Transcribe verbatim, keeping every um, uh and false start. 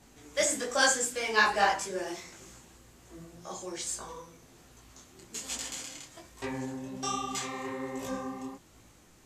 This is the closest thing I've got to a, a horse song.